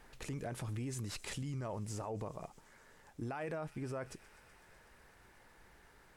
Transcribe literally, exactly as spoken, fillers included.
klingt einfach wesentlich cleaner und sauberer. Leider, wie gesagt,